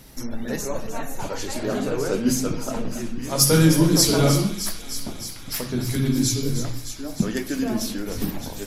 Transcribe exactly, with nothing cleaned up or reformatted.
Installez-vous, messieurs, dames. Je crois qu'il n'y a que des messieurs, d'ailleurs. Non, il n'y a que des messieurs, là.